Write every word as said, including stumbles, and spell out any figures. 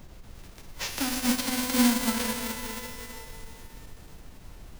Что означает виноват?